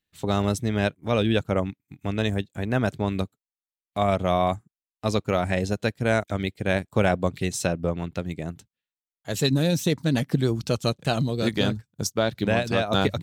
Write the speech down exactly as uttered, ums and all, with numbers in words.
fogalmazni, mert valahogy úgy akarom mondani, hogy, hogy nemet mondok arra, azokra a helyzetekre, amikre korábban kényszerből mondtam igent. Ez egy nagyon szép menekülő utat adtál magadnak. Igen, ezt bárki de, mondhatná. De aki,